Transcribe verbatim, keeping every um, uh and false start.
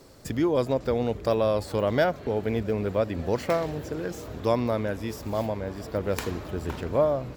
Sibiu, azi noaptea am noptat la sora mea, au venit de undeva din Borșa, am înțeles. Doamna mi-a zis, mama mi-a zis că ar vrea să lucreze ceva.